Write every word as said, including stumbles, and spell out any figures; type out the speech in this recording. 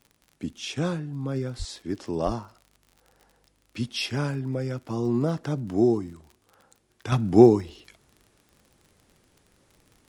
Печаль моя светла, печаль моя полна тобою, тобой.